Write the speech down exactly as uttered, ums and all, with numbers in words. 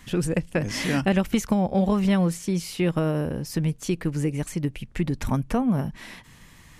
Joseph. Alors, puisqu'on on revient aussi sur euh, ce métier que vous exercez depuis plus de trente ans, euh,